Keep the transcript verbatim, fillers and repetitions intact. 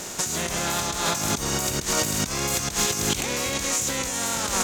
será? ¿Qué será?